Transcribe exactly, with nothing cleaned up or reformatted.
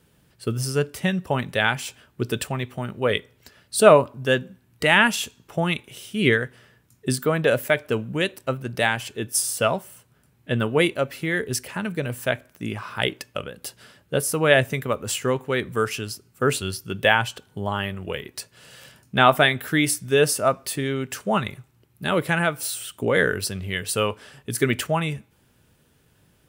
So this is a ten point dash with the twenty point weight. So the dash point here is going to affect the width of the dash itself, and the weight up here is kind of going to affect the height of it. That's the way I think about the stroke weight versus, versus the dashed line weight. Now if I increase this up to twenty, now we kind of have squares in here. So it's going to be twenty